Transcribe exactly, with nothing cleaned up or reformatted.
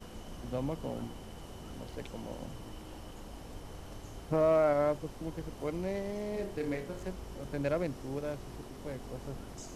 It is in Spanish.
Doma como, no sé, como... Ah, pues como que se pone, te metes a tener aventuras, ese tipo de cosas.